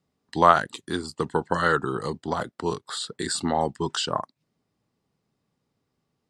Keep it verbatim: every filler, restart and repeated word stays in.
Black is the proprietor of Black Books, a small bookshop.